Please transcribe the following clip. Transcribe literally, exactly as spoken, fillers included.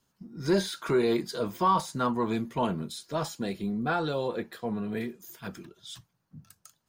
This creates a vast number of employments, thus making Malur economy fabulous.